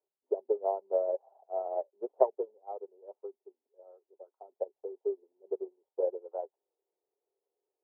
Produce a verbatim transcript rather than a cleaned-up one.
jumping on the, uh, just helping out in the effort to, uh, with our contact tracers and limiting the spread of the vaccine.